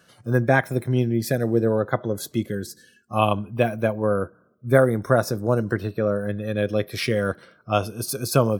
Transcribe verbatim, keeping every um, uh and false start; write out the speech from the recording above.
and then back to the community center where there were a couple of speakers um, that that were very impressive. One in particular, and, and I'd like to share uh, some of